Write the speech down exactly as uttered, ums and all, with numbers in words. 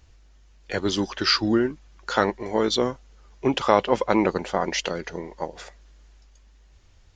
Er besuchte Schulen, Krankenhäuser und trat auf anderen Veranstaltungen auf.